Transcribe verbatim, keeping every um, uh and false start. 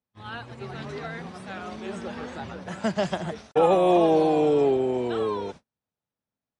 This is the first time I've Oh.